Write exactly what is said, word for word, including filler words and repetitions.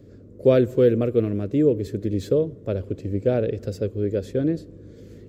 cuál fue el marco normativo que se utilizó para justificar estas adjudicaciones